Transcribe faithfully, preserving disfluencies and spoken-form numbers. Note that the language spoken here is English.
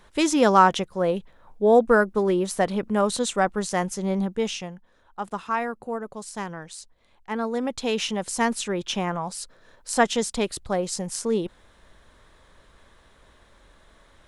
Physiologically, Wahlberg believes that hypnosis represents an inhibition of the higher cortical centers and a limitation of sensory channels, such as takes place in sleep.